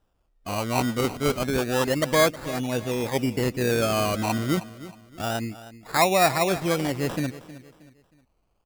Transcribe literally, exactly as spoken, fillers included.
Uh, won both the award in the books and was a Hobie Baker uh, nominee. Um, how uh, how was the organization